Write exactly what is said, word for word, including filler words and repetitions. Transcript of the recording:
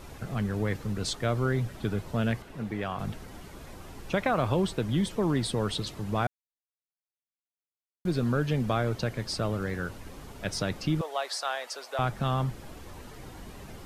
on your way from discovery to the clinic and beyond. Check out a host of useful resources for bio his emerging biotech accelerator at cytiva life sciences dot com